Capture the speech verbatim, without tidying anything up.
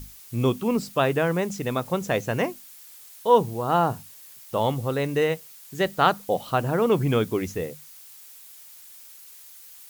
নতুন স্পাইডাৰ-মেন চিনেমাখন চাইছানে? অহ ৱাহ, টম হলেণ্ডে যে তাত অসাধাৰণ অভিনয় কৰিছে।